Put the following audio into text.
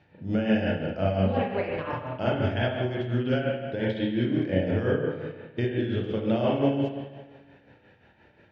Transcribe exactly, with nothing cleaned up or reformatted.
Man, uh, what a great novel. I'm halfway through that, thanks to you and her. It is a phenomenal